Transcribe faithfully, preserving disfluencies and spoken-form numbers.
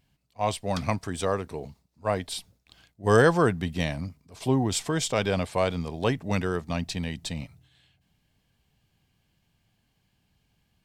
Osborne Humphrey's article writes, wherever it began, the flu was first identified in the late winter of nineteen eighteen.